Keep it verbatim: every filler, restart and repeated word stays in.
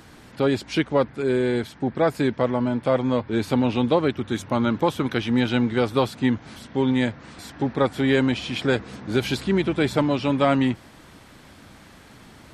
To jest przykład y, współpracy parlamentarno-samorządowej tutaj z panem posłem Kazimierzem Gwiazdowskim. Wspólnie współpracujemy ściśle ze wszystkimi tutaj samorządami.